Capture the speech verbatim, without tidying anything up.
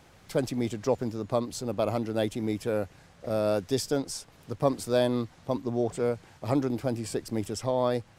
twenty metre drop into the pumps and about one hundred eighty metre uh, distance. The pumps then pump the water one hundred twenty-six metres high